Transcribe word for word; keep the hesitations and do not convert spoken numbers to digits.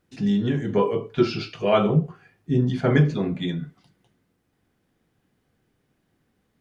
Richtlinie über optische Strahlung in die Vermittlung gehen.